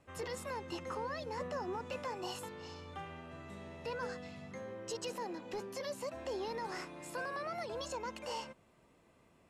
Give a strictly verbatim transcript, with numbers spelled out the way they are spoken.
吊るすなんて怖いなと思ってたんです。でもチュチュさんのぶっ潰すっていうのはそのままの意味じゃなくて、